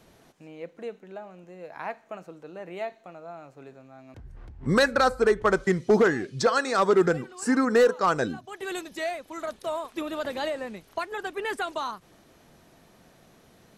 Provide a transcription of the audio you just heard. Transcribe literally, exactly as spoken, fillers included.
நீ எப்படி எப்படிலாம் வந்து ஆக்ட் பண்ண சொல்லிட்டு ரியாக்ட் பண்ண தான் சொல்லி தந்தாங்க. மெட்ராஸ் திரைப்படத்தின் புகழ் ஜானி அவருடன் சிறு நேர்காணல். போட்டி விழுந்துச்சே, ஃபுல் ரத்தம், திமுதி வத காலியலனே பட்னத பின்னே சாம்பா.